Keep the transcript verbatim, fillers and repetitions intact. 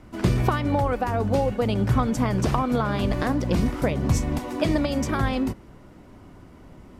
Find more of our award-winning content online and in print. In the meantime,